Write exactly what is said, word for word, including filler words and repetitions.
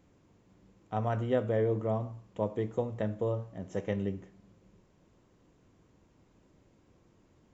Ahmadiyya Burial Ground Tua Pek Kong Temple and Second Link